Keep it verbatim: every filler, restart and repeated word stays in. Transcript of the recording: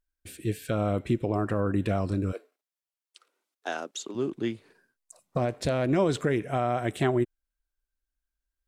if, if uh, people aren't already dialed into it. Absolutely. But uh, no, it was great. Uh, I can't wait